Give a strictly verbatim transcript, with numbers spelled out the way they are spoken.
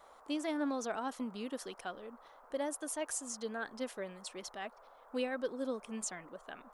These animals are often beautifully colored, but as the sexes do not differ in this respect, we are but little concerned with them.